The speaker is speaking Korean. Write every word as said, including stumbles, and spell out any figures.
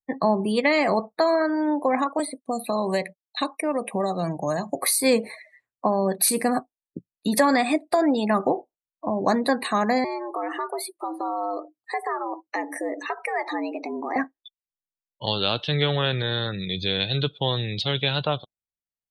어 미래에 어떤 걸 하고 싶어서 왜 학교로 돌아간 거야? 혹시 어 지금 하 이전에 했던 일하고 어 완전 다른 걸 하고 싶어서 회사로 아 그 학교에 다니게 된 거야? 어 나 같은 경우에는 이제 핸드폰 설계하다가